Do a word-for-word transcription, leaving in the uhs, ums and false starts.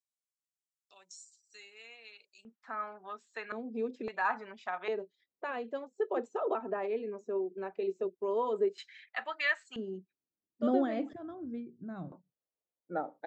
Pode ser. Então você não viu utilidade no chaveiro? Tá, então você pode só guardar ele no seu naquele seu closet. É porque, assim, toda Não é vez que eu não vi, não. Não.